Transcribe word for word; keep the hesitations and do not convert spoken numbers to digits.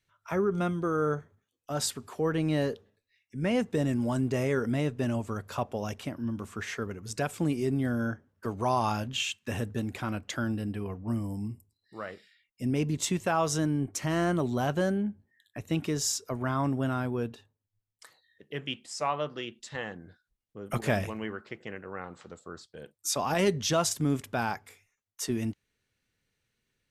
I remember us recording it. It may have been in one day or it may have been over a couple. I can't remember for sure, but it was definitely in your garage that had been kind of turned into a room. Right. In maybe two thousand ten, eleven, I think is around when I would. It'd be solidly ten. Okay. When we were kicking it around for the first bit. So I had just moved back to Indiana.